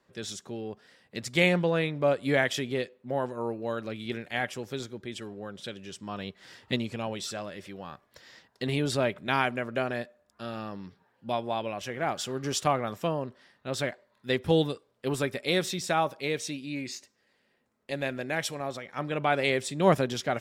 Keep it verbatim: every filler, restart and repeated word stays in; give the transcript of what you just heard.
this is cool. It's gambling, but you actually get more of a reward. Like, you get an actual physical piece of reward instead of just money, and you can always sell it if you want. And he was like, nah, I've never done it, um, blah, blah, but I'll check it out. So we're just talking on the phone, and I was like, they pulled, it was like the A F C South, A F C East, and then the next one, I was like, I'm going to buy the A F C North. I just got to